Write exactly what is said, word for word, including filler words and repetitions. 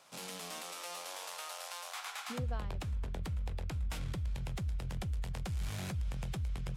New vibe.